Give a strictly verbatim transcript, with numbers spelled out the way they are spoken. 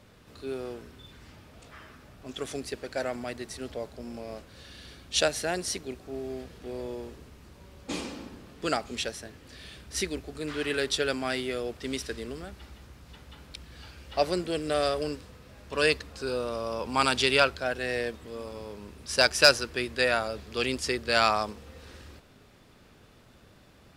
într-o funcție pe care am mai deținut-o acum șase ani, sigur, cu până acum șase ani, sigur, cu gândurile cele mai optimiste din lume, având un, un proiect managerial care se axează pe ideea dorinței de a